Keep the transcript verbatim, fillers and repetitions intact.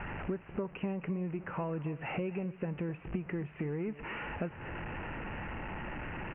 with Spokane Community College's Hagen Center Speaker Series. As